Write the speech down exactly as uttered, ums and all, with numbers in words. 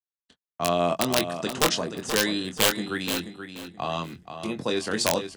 Uh, unlike like Torchlight, it's very dark and gritty. Um, gameplay is very solid.